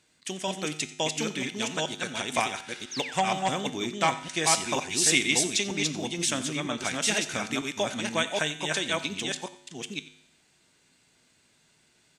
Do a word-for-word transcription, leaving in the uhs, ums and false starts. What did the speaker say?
中方對直播中斷有乜嘢嘅睇法？陸康響回答嘅時候表示冇正面回應上述嘅問題，只係強調國民軍係國際有警組織。